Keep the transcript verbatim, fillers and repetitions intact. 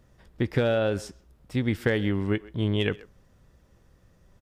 because to be fair, you re you need a